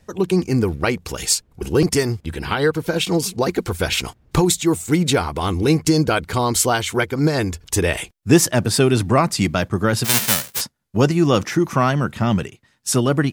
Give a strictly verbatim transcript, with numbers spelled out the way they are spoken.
Start looking in the right place. With LinkedIn, you can hire professionals like a professional. Post your free job on linkedin dot com slash recommend today. This episode is brought to you by Progressive Insurance. Whether you love true crime or comedy, celebrity